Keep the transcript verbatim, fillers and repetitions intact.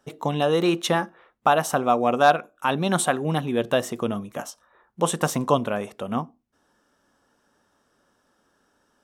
con la derecha para salvaguardar al menos algunas libertades económicas. Vos estás en contra de esto, ¿no?